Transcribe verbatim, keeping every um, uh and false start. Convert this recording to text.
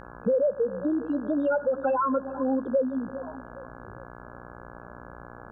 फिर एक दिन की दुनिया पे कयामत टूट गई।